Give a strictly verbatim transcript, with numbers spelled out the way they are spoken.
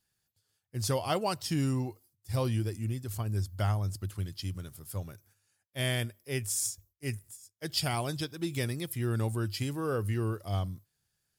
And so I want to tell you that you need to find this balance between achievement and fulfillment. And it's it's a challenge at the beginning if you're an overachiever or if you're um,